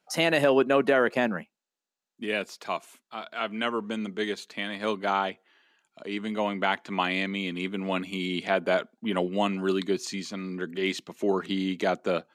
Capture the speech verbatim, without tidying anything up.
Tannehill with no Derrick Henry. Yeah, it's tough. I, I've never been the biggest Tannehill guy, uh, even going back to Miami, and even when he had that, you know, one really good season under Gase before he got the